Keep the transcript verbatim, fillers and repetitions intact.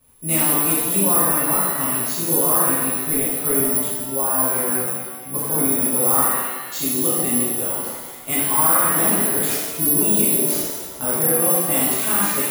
Now, if you are one of our clients, you will already be pre-approved while you're, before you even go out to look at a new build. And our lenders, who we use, uh, they're both fantastic